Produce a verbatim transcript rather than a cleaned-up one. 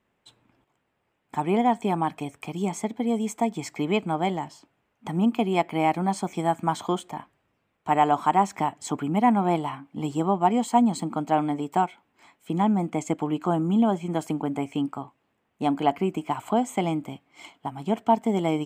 Gabriel García Márquez quería ser periodista y escribir novelas. También quería crear una sociedad más justa. Para La hojarasca, su primera novela, le llevó varios años encontrar un editor. Finalmente se publicó en mil novecientos cincuenta y cinco. Y aunque la crítica fue excelente, la mayor parte de la edición